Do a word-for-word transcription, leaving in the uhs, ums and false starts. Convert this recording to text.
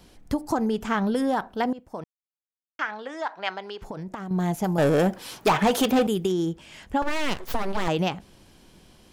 ทุกคนมีทางเลือกและมีผลทางเลือกเนี่ยมันมีผลตามมาเสมออยากให้คิดให้ดีๆเพราะว่าส่วนใหญ่เนี่ย